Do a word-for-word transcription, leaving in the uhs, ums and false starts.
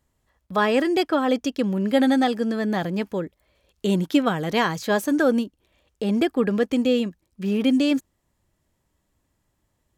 വയറിൻറെ ക്വാളിറ്റിക്ക് മുൻഗണന നൽകുന്നുവെന്നറിഞ്ഞപ്പോൾ എനിക്ക് വളരെ ആശ്വാസം തോന്നി. എൻറെ കുടുംബത്തിൻറെയും വീടിൻറെയും